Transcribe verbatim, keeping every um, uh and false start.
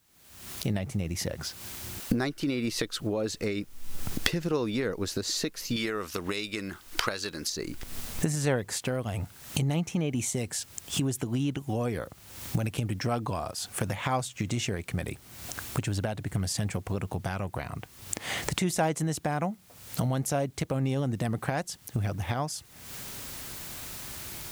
in nineteen eighty-six? nineteen eighty-six was a pivotal year. It was the sixth year of the Reagan presidency. This is Eric Sterling. In nineteen eighty-six, he was the lead lawyer when it came to drug laws for the House Judiciary Committee, which was about to become a central political battleground. The two sides in this battle, on one side, Tip O'Neill and the Democrats, who held the House.